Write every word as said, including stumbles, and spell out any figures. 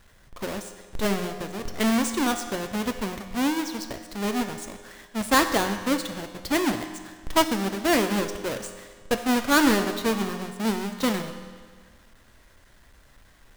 Of course, during their visit, and Mister Musgrove made a point of paying his respects to Lady Russell, and sat down close to her for ten minutes, talking with a very lowest voice, but from the clamour of the children on his knees, generally